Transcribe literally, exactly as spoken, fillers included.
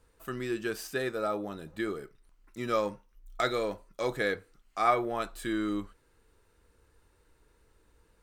for me to just say that I want to do it. You know, I go, okay, I want to